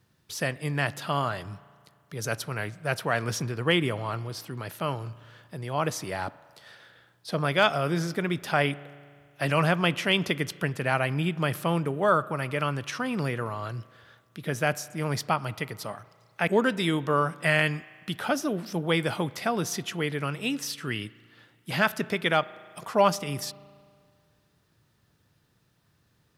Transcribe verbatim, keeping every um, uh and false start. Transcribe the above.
sent in that time, because that's when I that's where I listened to the radio on, was through my phone and the Odyssey app. So I'm like, uh-oh, this is going to be tight. I don't have my train tickets printed out. I need my phone to work when I get on the train later on, because that's the only spot my tickets are. I ordered the Uber, and because of the way the hotel is situated on eighth Street, you have to pick it up across eighth Street.